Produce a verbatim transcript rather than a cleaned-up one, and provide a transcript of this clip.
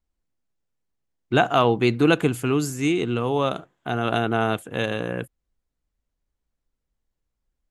لا، او بيدوا لك الفلوس دي اللي هو انا انا آه،